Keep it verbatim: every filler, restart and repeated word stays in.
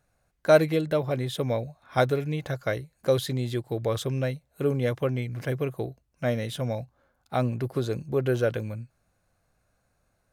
कारगिल दावहानि समाव हादोरनि थाखाय गावसिनि जिउखौ बाउसोमनाय रौनियाफोरनि नुथाइफोरखौ नायनाय समाव आं दुखुजों बोदोर जादोंमोन।